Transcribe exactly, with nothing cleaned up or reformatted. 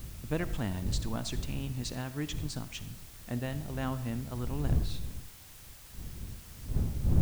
A better plan is to ascertain his average consumption and then allow him a little less.